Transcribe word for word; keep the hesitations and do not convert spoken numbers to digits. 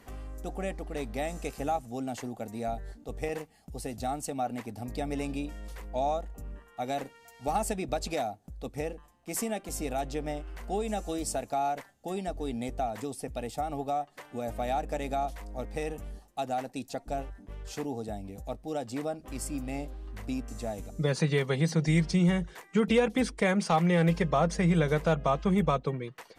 टुकड़े टुकड़े गैंग के खिलाफ बोलना शुरू कर दिया तो फिर उसे जान से मारने की धमकियां मिलेंगी, और अगर वहां से भी बच गया तो फिर किसी न किसी राज्य में कोई ना कोई सरकार, कोई ना कोई नेता जो उससे परेशान होगा वो एफ आई आर करेगा और फिर अदालती चक्कर शुरू हो जाएंगे और पूरा जीवन इसी में बीत जाएगा। वैसे ये वही सुधीर जी हैं जो टी आर पी स्कैम सामने आने के बाद से ही लगातार बातों ही बातों में